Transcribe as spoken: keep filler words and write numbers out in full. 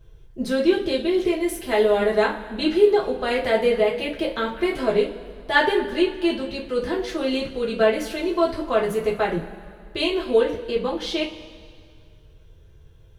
যদিও table tennis খেলোয়াড়রা বিভিন্ন উপায়ে তাদের র‍্যাকেটকে আঁকড়ে ধরে, তাদের গ্রিপকে দুটি প্রধান শৈলীর পরিবারে শ্রেণীবদ্ধ করা যেতে পারে: পেনহোল্ড এবং শেক।